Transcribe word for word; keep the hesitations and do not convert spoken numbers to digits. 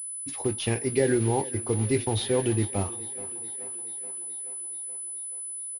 Il retient également et comme défenseur de départ.